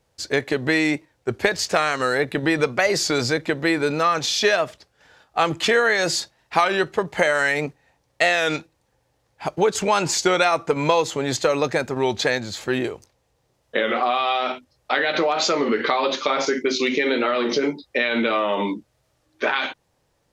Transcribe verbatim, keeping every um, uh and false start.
It could be the pitch timer. It could be the bases. It could be the non-shift. I'm curious how you're preparing and which one stood out the most when you started looking at the rule changes for you. And uh, I got to watch some of the College Classic this weekend in Arlington, and um, that